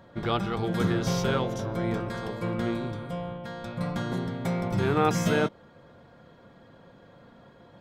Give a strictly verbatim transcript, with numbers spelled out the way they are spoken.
God Jehovah himself to re-uncover me. And I said,